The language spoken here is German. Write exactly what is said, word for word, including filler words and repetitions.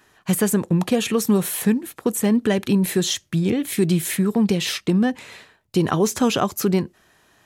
Heißt das im Umkehrschluss, nur fünf Prozent bleibt Ihnen fürs Spiel, für die Führung der Stimme, den Austausch auch zu den